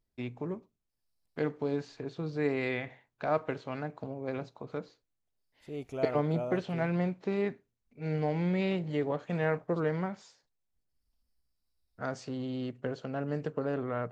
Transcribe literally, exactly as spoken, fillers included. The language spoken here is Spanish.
ridículo, pero pues eso es de cada persona, cómo ve las cosas. Sí, Pero a claro, mí cada quien. personalmente no me llegó a generar problemas así personalmente fuera de la